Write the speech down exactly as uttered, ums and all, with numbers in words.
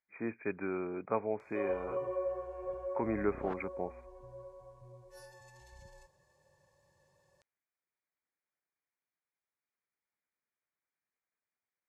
c'est de d'avancer euh, comme ils le font, je pense.